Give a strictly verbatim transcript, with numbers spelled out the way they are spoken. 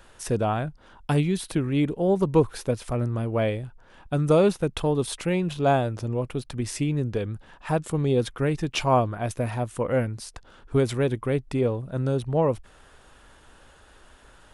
said I. "I used to read all the books that fell in my way, and those that told of strange lands and what was to be seen in them had for me as great a charm as they have for Ernst, who has read a great deal and knows more of